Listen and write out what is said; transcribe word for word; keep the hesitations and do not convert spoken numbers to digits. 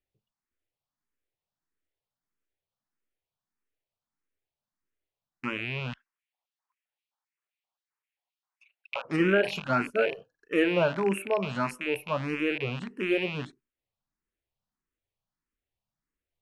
Aynen. Enver çıkarsa Enver de Osmanlıca. Aslında Osmanlı'ya geri dönecek de yeni bir